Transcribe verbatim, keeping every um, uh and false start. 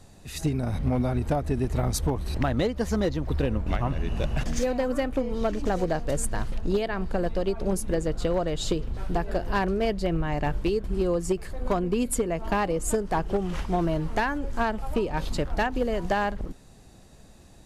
Ieftină modalitate de transport. Mai merită să mergem cu trenul? Mai merită. Eu, de exemplu, mă duc la Budapesta. Ieri am călătorit unsprezece ore și dacă ar merge mai rapid, eu zic condițiile care sunt acum momentan ar fi acceptabile, dar